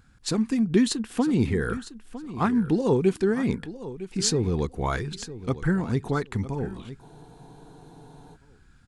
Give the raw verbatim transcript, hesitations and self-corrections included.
Something deuced funny here. I'm blowed if there ain't, he soliloquized, apparently quite composed.